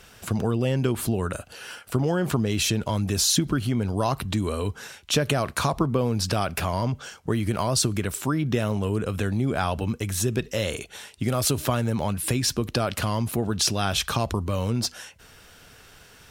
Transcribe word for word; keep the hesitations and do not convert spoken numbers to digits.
from Orlando, Florida. For more information on this superhuman rock duo, check out copper bones dot com, where you can also get a free download of their new album, Exhibit A. You can also find them on facebook dot com forward slash copperbones.